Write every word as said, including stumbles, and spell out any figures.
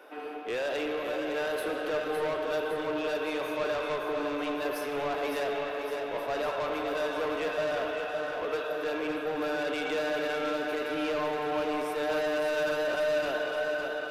يا أيها الناس اتقوا ربكم الذي خلقكم من نفس واحدة وخلق منها زوجها وبث منهما رجالا كثيرا ونساء